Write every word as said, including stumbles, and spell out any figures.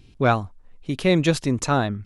Well, he came just in time.